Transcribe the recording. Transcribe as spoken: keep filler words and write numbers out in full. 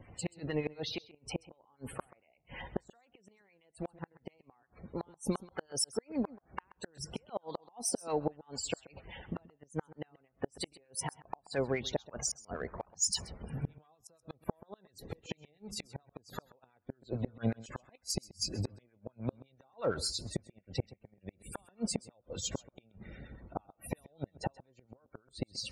to the negotiating table on Friday. The strike is nearing its one hundred day mark. Last month, the Screen Actors Guild also went on strike, but it is not known if the studios have also reached out with a similar request. Meanwhile, Seth MacFarlane is pitching in to help his fellow actors during the strikes. He's donated one million dollars to the Entertainment Community Fund to help striking uh, film and television workers. He's